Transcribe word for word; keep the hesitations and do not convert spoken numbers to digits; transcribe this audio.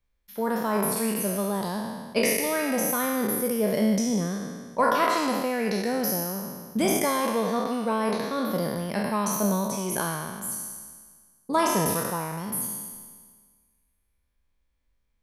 fortified streets of Valletta, exploring the silent city of Indina, or catching the ferry to Gozo, this guide will help you ride confidently across the Maltese Isles. License requirements.